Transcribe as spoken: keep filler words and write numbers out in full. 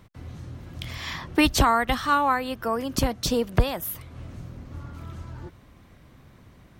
Richard, how are you going to achieve this?